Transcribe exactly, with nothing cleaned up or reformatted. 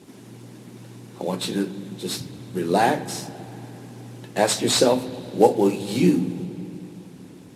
I want you to just relax. Ask yourself, what will you